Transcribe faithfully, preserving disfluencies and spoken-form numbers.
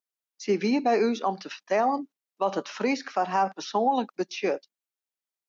Sy wie by ús om te fertellen wat it Frysk foar har persoanlik betsjut.